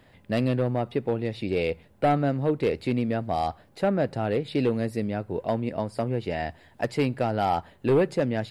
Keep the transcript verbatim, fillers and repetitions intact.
နိုင်ငံတော်မှာဖြစ်ပေါ်လျက်ရှိတဲ့တာမန်မဟုတ်တဲ့အခြေအနေများမှာချမှတ်ထားတဲ့ရှေ့လုပ်ငန်းစဉ်များကိုအောင်မြင်အောင်ဆောင်ရွက်ရန်အချိန်ကာလလိုအပ်ချက်များ